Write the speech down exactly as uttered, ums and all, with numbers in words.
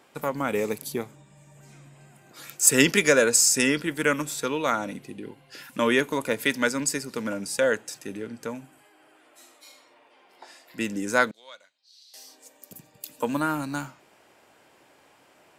Pra amarela aqui, ó. Sempre, galera, sempre virando o celular, entendeu? Não, eu ia colocar efeito, mas eu não sei se eu tô mirando certo, entendeu? Então... beleza, agora... vamos na... na...